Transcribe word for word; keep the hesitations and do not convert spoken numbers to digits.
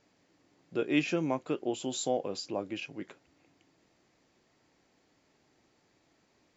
the Asian market also saw a sluggish week